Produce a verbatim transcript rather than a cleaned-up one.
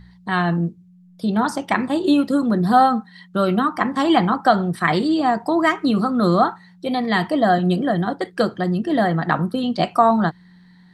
à, thì nó sẽ cảm thấy yêu thương mình hơn, rồi nó cảm thấy là nó cần phải cố gắng nhiều hơn nữa. Cho nên là cái lời những lời nói tích cực là những cái lời mà động viên trẻ con là